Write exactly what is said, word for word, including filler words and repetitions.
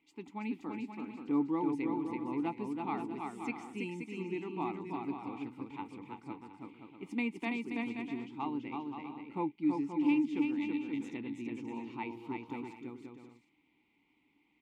The twenty-first, Dobro was able to load up his car with sixteen two-liter bottles of the kosher for Passover Coke. It's made specially for the Jewish holiday. Coke uses cane sugar in it instead of the usual high fructose.